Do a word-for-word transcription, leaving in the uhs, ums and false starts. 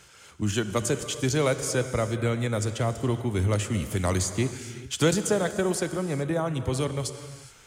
Už dvacet čtyři let se pravidelně na začátku roku vyhlašují finalisti. Čtveřice, na kterou se kromě mediální pozornost